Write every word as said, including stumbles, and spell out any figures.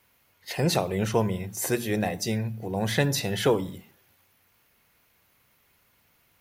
陈晓林说明此举乃经古龙生前授意。